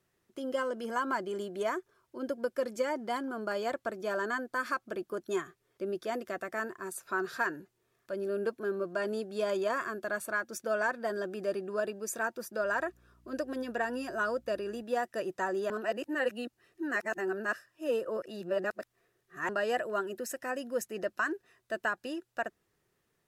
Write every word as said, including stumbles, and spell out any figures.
tinggal lebih lama di Libya untuk bekerja dan membayar perjalanan tahap berikutnya. Demikian dikatakan Asfan Khan. Penyelundup membebani biaya antara seratus dolar dan lebih dari dua ribu seratus dolar untuk menyeberangi laut dari Libya ke Italia. Bayar uang itu sekaligus di depan, tetapi per